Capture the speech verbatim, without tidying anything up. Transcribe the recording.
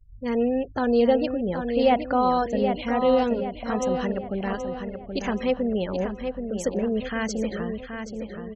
งั้นตอนนี้เรื่องที่คุณเหมียวเครียดก็จะมีแค่เรื่องความสัมพันธ์กับคนรักที่ทำให้คุณเหมียวรู้สึกไม่มีค่าใช่ไหมคะ